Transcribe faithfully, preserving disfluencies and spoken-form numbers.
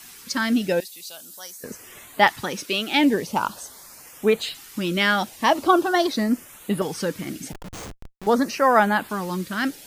time he goes to certain places. That place being Andrew's house, which we now have confirmation is also Penny's house. Wasn't sure on that for a long time.